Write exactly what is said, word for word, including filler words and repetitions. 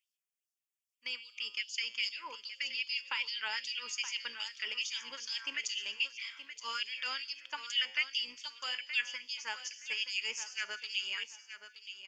नहीं वो ठीक है, आप सही कह रहे हो। तो फिर ये भी फाइनल रहा, चलो उसी से अपन बात कर लेंगे, शाम को साथ ही में चल लेंगे। और रिटर्न गिफ्ट का मुझे लगता है तीन सौ पर पर्सन के हिसाब से सही रहेगा, इससे ज्यादा तो नहीं है, इससे ज्यादा तो नहीं है।